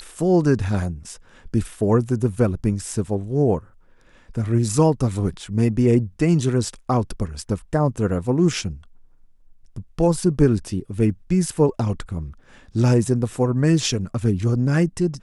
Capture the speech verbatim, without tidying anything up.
folded hands before the developing civil war, the result of which may be a dangerous outburst of counter-revolution. The possibility of a peaceful outcome lies in the formation of a united